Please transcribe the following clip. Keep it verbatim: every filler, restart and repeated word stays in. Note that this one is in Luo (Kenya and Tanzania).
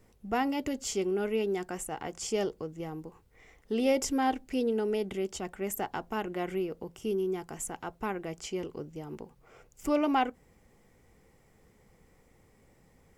Bang'e to chieng' norieny nyaka saa achiel odhiambo. Liet mar piny nomedre chakre saa apar gariyo okinyi nyaka saa apar gachiel odhiambo. Thuolo mar